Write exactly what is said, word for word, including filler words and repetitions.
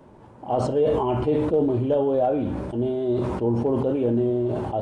આશરે આઠેક મહિલાઓએ આવી અને તોડફોડ કરી અને